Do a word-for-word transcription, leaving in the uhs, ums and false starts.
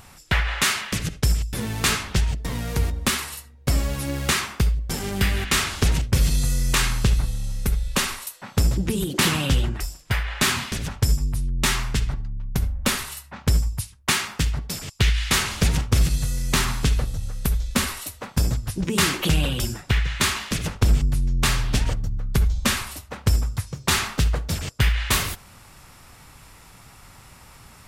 Beat Game. Beat Game.